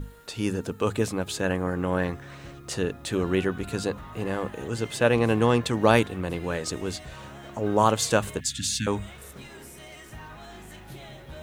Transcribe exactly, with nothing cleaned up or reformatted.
tea that the book isn't upsetting or annoying to, to a reader, because it, you know, it was upsetting and annoying to write in many ways. It was a lot of stuff that's just so